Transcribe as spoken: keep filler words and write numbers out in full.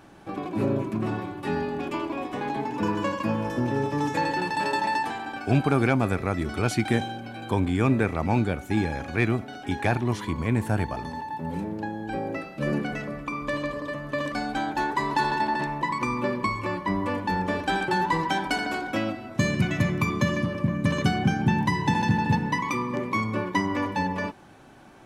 Un programa de Radio Clásica con guión de Ramón García Herrero y Carlos Jiménez Arévalo.